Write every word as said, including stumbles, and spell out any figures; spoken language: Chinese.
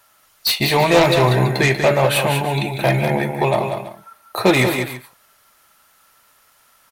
其中酿酒人队搬到圣路易改名为布朗，克里夫